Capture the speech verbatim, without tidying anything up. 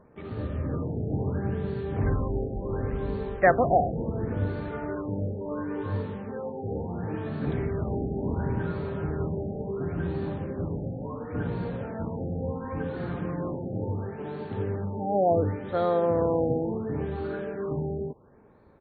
Double A. Alright, so